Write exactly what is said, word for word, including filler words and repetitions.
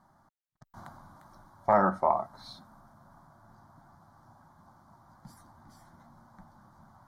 Firefox